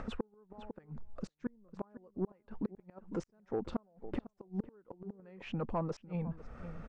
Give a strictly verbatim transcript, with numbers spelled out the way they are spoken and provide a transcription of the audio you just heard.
As were revolving, a stream of violet light leaping out of the central tunnel cast a lurid illumination upon the scene.